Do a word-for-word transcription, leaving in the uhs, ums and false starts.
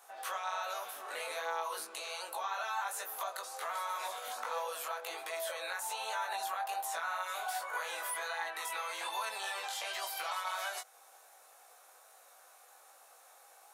Problem, nigga, I was getting guala, I said fuck a problem. I was rocking babes when I see y'all niggas rocking times. When you feel like this, no, you wouldn't even change your flaws.